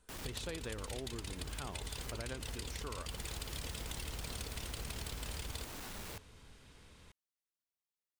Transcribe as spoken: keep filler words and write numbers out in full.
They say they are older than the house, but I don't feel sure of it.